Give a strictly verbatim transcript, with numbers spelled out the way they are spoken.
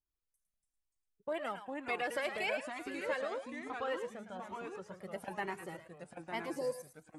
Bueno, Bueno, pero ¿sabes qué? pero ¿sabes Sin qué? salud ¿Sabes qué? no puedes hacer todas esas cosas que te faltan hacer. Que te faltan hacer. Entonces,